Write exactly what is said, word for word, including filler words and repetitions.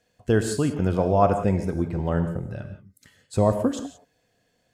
their sleep, and there's a lot of things that we can learn from them. So our first